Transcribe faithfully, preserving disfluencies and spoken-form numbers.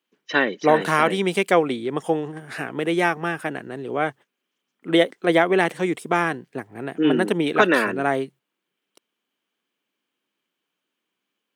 ใช่รองเท้าที่มีแค่เกาหลีมันคงหาไม่ได้ยากมากขนาดนั้นหรือว่าระยะเวลาที่เขาอยู่ที่บ้านหลังนั้นอ่ะมันน่าจะมีหลักฐานอะไร